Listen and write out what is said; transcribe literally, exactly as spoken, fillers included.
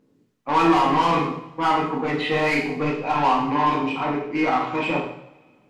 اولع نار واعمل كوبايه شاي كوبايه قهوه على النار مش عارف ايه على الخشب.